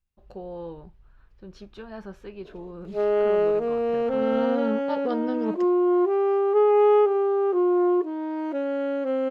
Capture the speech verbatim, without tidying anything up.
고 좀 집중해서 쓰기 좋은 그런 노래인 것 같아요. 아, 어, 맞는 것 같아요.